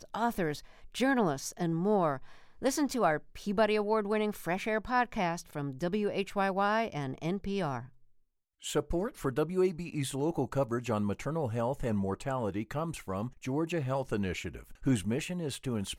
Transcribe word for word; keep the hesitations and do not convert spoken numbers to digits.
authors, journalists, and more. Listen to our Peabody Award-winning Fresh Air podcast from W H Y Y and N P R. Support for W A B E's local coverage on maternal health and mortality comes from Georgia Health Initiative, whose mission is to inspire